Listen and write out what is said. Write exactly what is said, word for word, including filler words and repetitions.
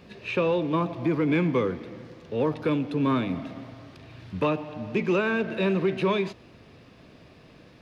shall not be remembered or come to mind, but be glad and rejoice